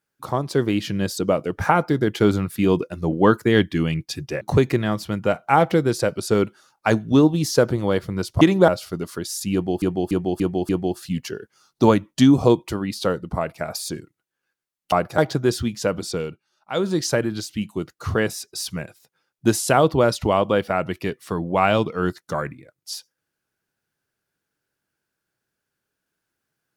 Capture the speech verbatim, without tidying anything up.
conservationists about their path through their chosen field and the work they are doing today. Quick announcement that after this episode, I will be stepping away from this podcast, getting back for the foreseeable, foreseeable, foreseeable future, though I do hope to restart the podcast soon. Back to this week's episode, I was excited to speak with Chris Smith, the Southwest wildlife advocate for Wild Earth Guardians.